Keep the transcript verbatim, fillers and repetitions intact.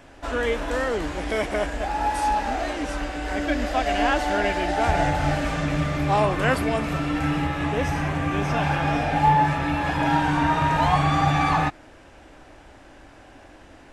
Straight through. I couldn't fucking ask for anything better. Oh, there's one. This, this, uh,